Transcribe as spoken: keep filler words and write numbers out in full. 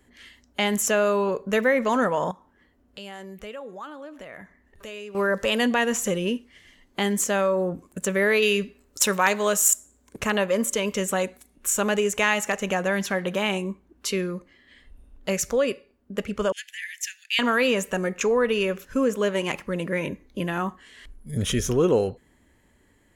And so they're very vulnerable and they don't want to live there. They were abandoned by the city. And so it's a very survivalist kind of instinct is like some of these guys got together and started a gang to exploit the people that live there. And so Anne-Marie is the majority of who is living at Cabrini Green, you know? And she's a little